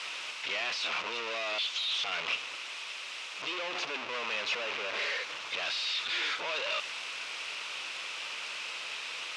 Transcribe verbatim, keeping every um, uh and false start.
Yes, who, uh, son? The ultimate bromance right here. Yes. Well, uh,